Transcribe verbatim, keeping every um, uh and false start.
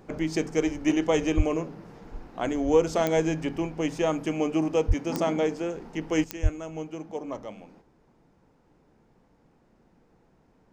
शेतकऱ्याची दिली पाहिजे म्हणून आणि वर सांगायचं जिथून पैसे आमचे मंजूर होतात तिथं सांगायचं की पैसे यांना मंजूर करू नका म्हणून।